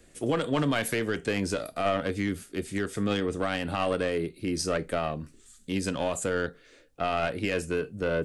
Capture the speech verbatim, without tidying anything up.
One one of my favorite things, uh, if you if you're familiar with Ryan Holiday, he's like um, he's an author. Uh, he has the the